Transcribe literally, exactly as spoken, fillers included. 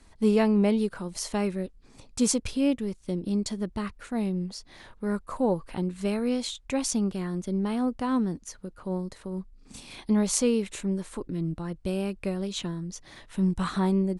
the young Melyukov's favourite, disappeared with them into the back rooms, where a cork and various dressing gowns and male garments were called for, and received from the footman by bare girlish arms from behind the